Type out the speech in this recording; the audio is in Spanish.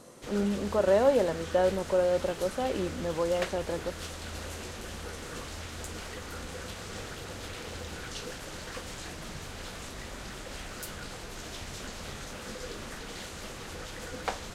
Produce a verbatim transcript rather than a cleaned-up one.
un, un correo y a la mitad me acuerdo de otra cosa y me voy a esa otra cosa.